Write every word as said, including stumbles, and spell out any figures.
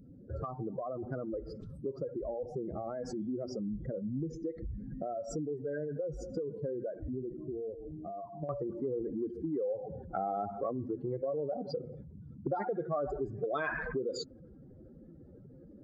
the top and the bottom kind of like looks like the all-seeing eye, so you do have some kind of mystic uh, symbols there, and it does still carry that really cool, uh, haunting feeling that you would feel uh, from drinking a bottle of absinthe. The back of the cards is black with a